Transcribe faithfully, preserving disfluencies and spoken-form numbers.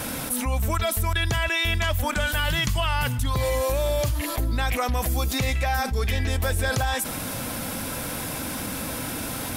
Slow food or so the nari in a food or nari quattro. Na grandma food, good in the vessel.